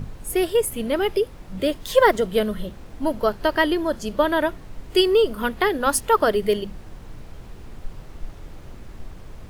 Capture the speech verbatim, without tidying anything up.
ସେହି ସିନେମାଟି ଦେଖିବା ଯୋଗ୍ୟ ନୁହେଁ। ମୁଁ ଗତକାଲି ମୋ ଜୀବନର ତିନି ଘଣ୍ଟା ନଷ୍ଟ କରିଦେଲି।